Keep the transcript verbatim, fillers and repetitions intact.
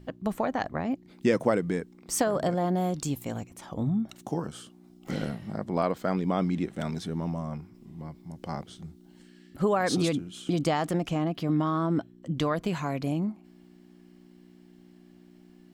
before that, right? Yeah, quite a bit. So, Atlanta, do you feel like it's home? Of course. Yeah, I have a lot of family. My immediate family's here. My mom, my, my pops, and Who are your, your dad's a mechanic, your mom, Dorothy Harding.